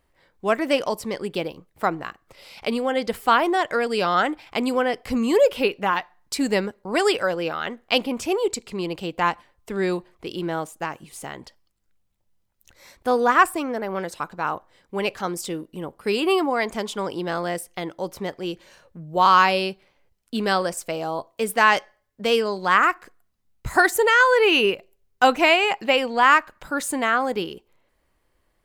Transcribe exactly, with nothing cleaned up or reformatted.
What are they ultimately getting from that? And you want to define that early on, and you want to communicate that to them really early on and continue to communicate that through the emails that you send. The last thing that I want to talk about when it comes to, you know, creating a more intentional email list and ultimately why email lists fail is that they lack personality, okay? They lack personality.